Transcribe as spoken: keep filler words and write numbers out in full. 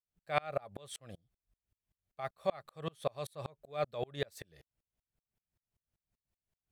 କା ରାବ ଶୁଣି ପାଖ ଆଖରୁ ଶହ ଶହ କୁଆ ଦଉଡ଼ି ଆସିଲେ ।